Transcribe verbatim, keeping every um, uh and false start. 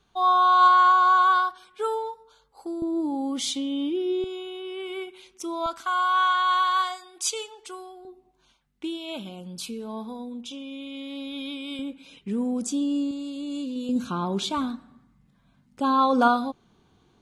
花如虎视，坐看青竹变琼枝。如今好上高楼。